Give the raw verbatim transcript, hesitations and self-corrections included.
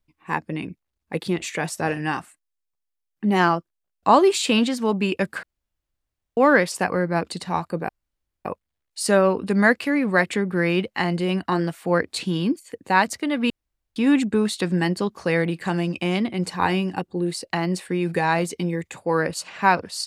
happening. I can't stress that enough. Now, all these changes will be occurring in Taurus that we're about to talk about. So the Mercury retrograde ending on the fourteenth, that's going to be a huge boost of mental clarity coming in and tying up loose ends for you guys in your Taurus house.